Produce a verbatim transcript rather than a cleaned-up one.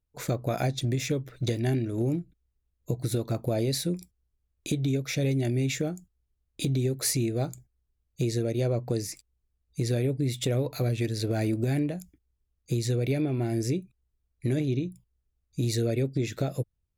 Kufa kwa Archbishop Janan Luwum, okuzoka kwa Yesu, Idi y'okushara enyamaishwa, Idi y'okusiiba, eizooba ry'abakozi, eizooba ry'okwijukiraho abajulizi ba Uganda, eizooba ry'amamanzi, Nohiri, eizooba ry'okwijuka